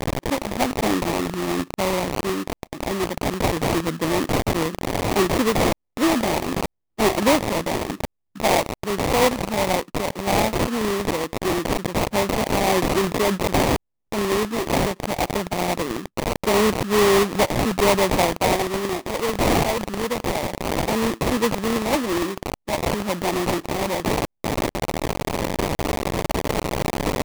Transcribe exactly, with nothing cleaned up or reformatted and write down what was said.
put headphones on here and play like he ended up on both. He would dance to, and he was real band, uh, real full band, but they sort of had like get lost in the music and to just close your eyes and did the movement of her upper body going through what she did as a ballerina. It was so beautiful, and she was reliving what she had done as an artist.